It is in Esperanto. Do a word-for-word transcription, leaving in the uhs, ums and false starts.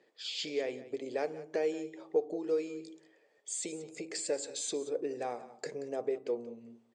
Ŝiaj brilantaj okuloj sin fiksas sur la knabeton.